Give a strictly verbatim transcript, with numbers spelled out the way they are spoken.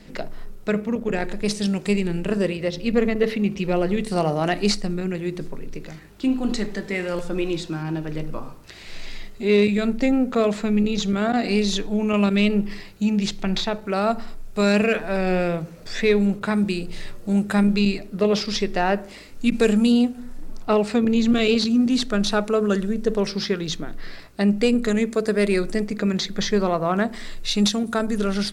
per procurar que aquestes no quedin enrederides i perquè, en definitiva, la lluita de la dona és també una lluita política. Quin concepte té del feminisme, Anna Ballet-Bo? Eh, jo entenc que el feminisme és un element indispensable per eh, fer un canvi, un canvi de la societat, i per mi el feminisme és indispensable amb la lluita pel socialisme. Entenc que no hi pot haver-hi autèntica emancipació de la dona sense un canvi de les